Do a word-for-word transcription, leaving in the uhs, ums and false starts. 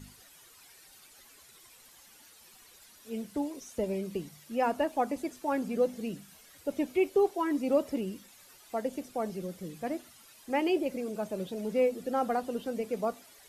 Into seventy, ये आता है forty six point zero three, तो fifty two point zero three, forty six point zero three, correct. मैं नहीं देख रही उनका सोल्यूशन, मुझे इतना बड़ा सोल्यूशन देके बहुत